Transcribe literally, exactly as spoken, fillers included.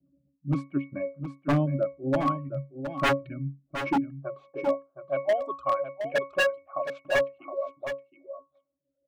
Mister Snake, Mister found that line, that line, helped him, touching him, and still, and all the time, and all the time, how lucky he was, lucky he was.